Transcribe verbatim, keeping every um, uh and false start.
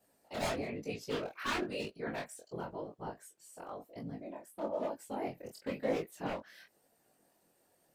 And I'm here to teach you how to be your next level Lux self and live your next level Lux life. It's pretty great. So